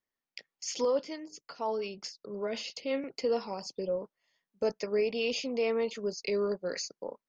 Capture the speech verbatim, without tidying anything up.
Slotin's colleagues rushed him to the hospital, but the radiation damage was irreversible.